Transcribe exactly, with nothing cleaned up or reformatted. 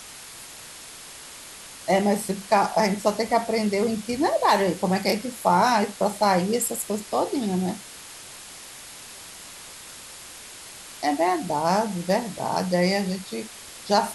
É, mas se ficar, a gente só tem que aprender o itinerário, aí, como é que a gente faz para sair, essas coisas todinhas, né? É verdade, verdade. Aí a gente já